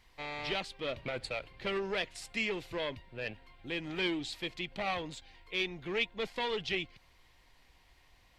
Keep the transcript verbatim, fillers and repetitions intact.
Jasper. Mozart. Correct. Steal from. Lynn. Lynn lose fifty pounds. In Greek mythology,